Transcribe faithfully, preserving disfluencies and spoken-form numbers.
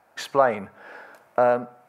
explain. Um,